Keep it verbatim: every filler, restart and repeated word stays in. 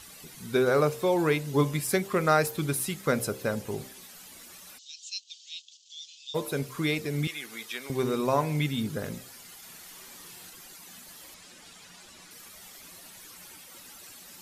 The L F O rate will be synchronized to the sequencer tempo. And create a MIDI region with a long MIDI event.